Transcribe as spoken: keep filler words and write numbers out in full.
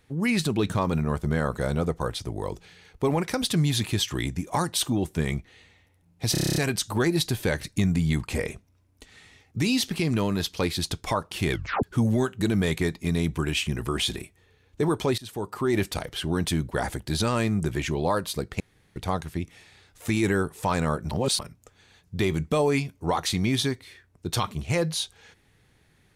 reasonably common in North America and other parts of the world. But when it comes to music history, the art school thing has had its greatest effect in the U K. These became known as places to park kids who weren't going to make it in a British university. They were places for creative types who were into graphic design, the visual arts like painting, photography, theater, fine art, and all that. David Bowie, Roxy Music, the Talking Heads,